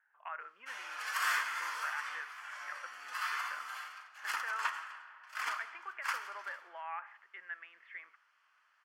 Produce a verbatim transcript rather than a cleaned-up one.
autoimmunity is an overactive, you know, immune system. And so, you know, I think what gets a little bit lost in the mainstream